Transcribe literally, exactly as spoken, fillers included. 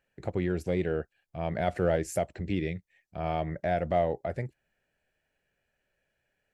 a couple years later, um, after I stopped competing, um, at about, I think